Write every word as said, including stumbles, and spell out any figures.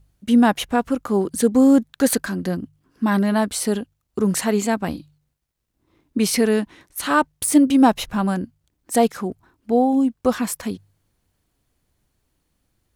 बिमा-बिफाफोरखौ जोबोद गोसोखांदों मानोना बिसोर रुंसारि जाबाय। बिसोरो साबसिन बिमा-बिफामोन जायखौ बयबो हास्थायो।